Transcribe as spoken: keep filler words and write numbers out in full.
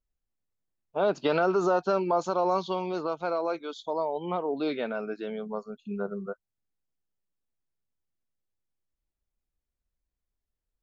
Evet, genelde zaten Mazhar Alanson ve Zafer Alagöz falan onlar oluyor genelde Cem Yılmaz'ın filmlerinde.